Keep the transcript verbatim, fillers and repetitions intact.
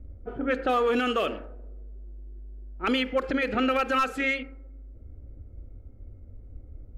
শুভেচ্ছা ও অভিনন্দন। আমি প্রথমে ধন্যবাদ জানাচ্ছি